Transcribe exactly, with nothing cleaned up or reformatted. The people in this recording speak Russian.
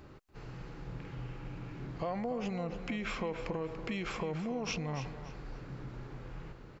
а можно пифа про пифа можно